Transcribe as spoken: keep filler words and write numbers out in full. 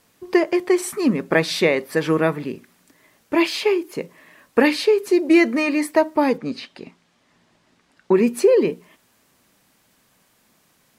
Да это с ними прощаются журавли. Прощайте, прощайте, бедные листопаднички. Улетели?